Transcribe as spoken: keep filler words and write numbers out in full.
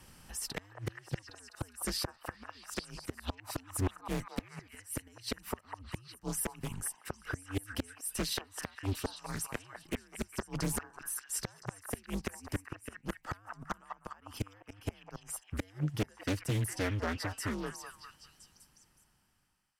It's a shot for my state. Whole Foods Market, destination for unbeatable savings. From premium gifts to show-stopping flowers and irresistible desserts. Start by saving thirty-three percent with Prime on all body care and candles. Then get fifteen stem brunch at Tulips.